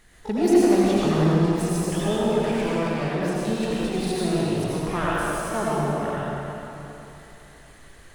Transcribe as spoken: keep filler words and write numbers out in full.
The music range on the consisted whole of pairs, each with two strings or parts, seldom more.